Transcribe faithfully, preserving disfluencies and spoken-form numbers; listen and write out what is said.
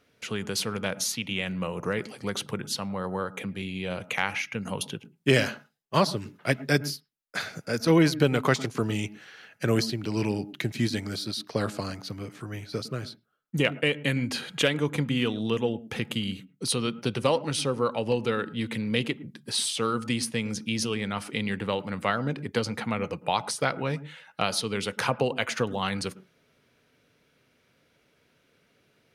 Actually, the sort of that C D N mode, right? Like let's put it somewhere where it can be uh, cached and hosted. Yeah, awesome. I, that's that's always been a question for me, and always seemed a little confusing. This is clarifying some of it for me, so that's nice. Yeah, and Django can be a little picky. So that the development server, although there you can make it serve these things easily enough in your development environment, it doesn't come out of the box that way. Uh, so there's a couple extra lines of